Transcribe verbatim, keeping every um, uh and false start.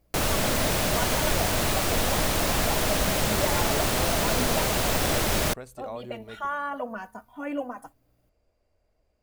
มีเป็นผ้าลงมาจากห้อยลงมาจาก